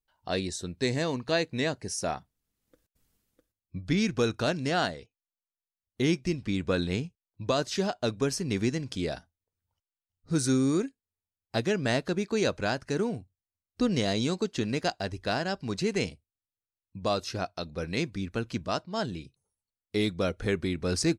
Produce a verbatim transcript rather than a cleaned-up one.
आइए सुनते हैं उनका एक नया किस्सा। बीरबल का न्याय। एक दिन बीरबल ने बादशाह अकबर से निवेदन किया, हुजूर, अगर मैं कभी कोई अपराध करूं तो न्यायियों को चुनने का अधिकार आप मुझे दें। बादशाह अकबर ने बीरबल की बात मान ली। एक बार फिर बीरबल से